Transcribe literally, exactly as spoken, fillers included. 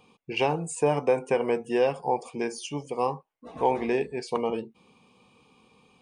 Jeanne sert d'intermédiaire entre les souverains anglais et son mari.